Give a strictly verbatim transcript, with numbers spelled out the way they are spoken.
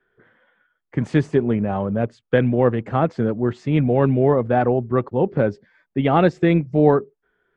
consistently now, and that's been more of a constant that we're seeing more and more of that old Brook Lopez. The Giannis thing for